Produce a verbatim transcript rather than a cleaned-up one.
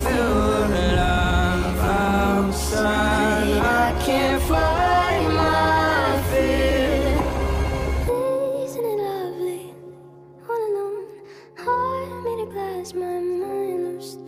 feel alive outside. I can't fight my fear. Isn't it lovely? All alone, heart made of glass, my mind loose.